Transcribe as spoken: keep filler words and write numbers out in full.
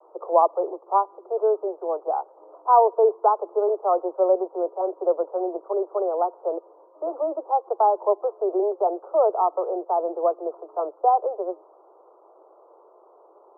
to cooperate with prosecutors in Georgia. Powell faced racketeering charges related to attempts at overturning the twenty twenty election. She agreed to testify at court proceedings and could offer insight into what Mister Trump said in his